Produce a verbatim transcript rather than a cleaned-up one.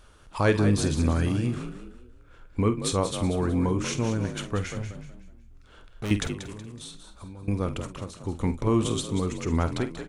Haydn's is naive, Mozart's more emotional in expression, Beethoven's, among that of classical composers, the most dramatic,